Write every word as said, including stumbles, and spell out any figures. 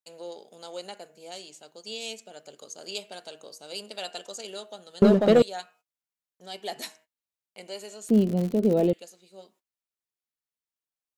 tengo una buena cantidad y saco diez para tal cosa, diez para tal cosa, veinte para tal cosa y luego cuando menos Bueno, pero ya no hay plata. Entonces eso sí, sí, me han dicho que vale. el plazo fijo